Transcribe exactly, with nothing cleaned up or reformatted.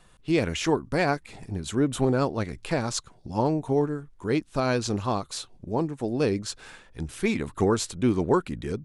He had a short back, and his ribs went out like a cask, long quarter, great thighs and hocks, wonderful legs, and feet, of course, to do the work he did.